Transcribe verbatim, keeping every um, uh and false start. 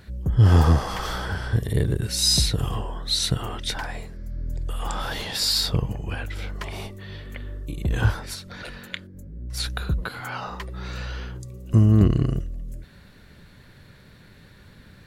Oh, it is so, so tight. Oh, you're so wet for me. Yes. It's a good girl. Mm.